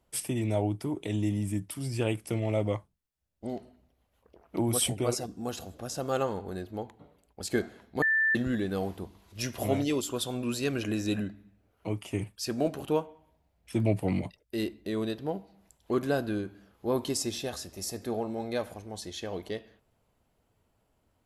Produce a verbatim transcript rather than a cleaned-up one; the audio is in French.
C'était les Naruto, elle les lisait tous directement là-bas. Hmm. Au Moi, je trouve pas super. ça, moi, je trouve pas ça malin, hein, honnêtement. Parce que moi, j'ai lu les Naruto. Du Ouais, premier au soixante-douzième, je les ai lus. ok. C'est bon pour toi? C'est bon pour moi. Et, et honnêtement, au-delà de, ouais, ok, c'est cher, c'était sept euros le manga, franchement, c'est cher, ok.